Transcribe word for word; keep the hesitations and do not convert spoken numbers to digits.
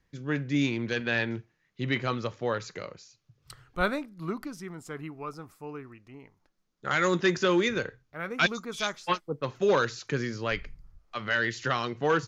he's redeemed, and then he becomes a Force ghost. But I think Lucas even said he wasn't fully redeemed. I don't think so either. And I think I Lucas actually went with the Force because he's like a very strong Force